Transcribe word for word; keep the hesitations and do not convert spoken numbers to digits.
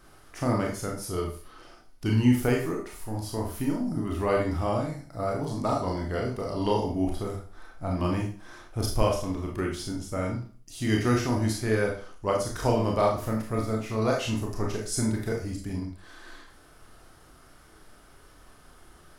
trying to make sense of the new favourite, Francois Fillon, who was riding high. Uh, it wasn't that long ago, but a lot of water and money has passed under the bridge since then. Hugo Drochon, who's here, writes a column about the French presidential election for Project Syndicate. He's been